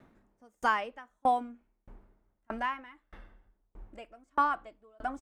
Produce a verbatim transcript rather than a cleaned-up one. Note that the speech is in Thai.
สดใสแต่คมทำได้ไหมเด็กต้องชอบเด็กดูแล้วต้อง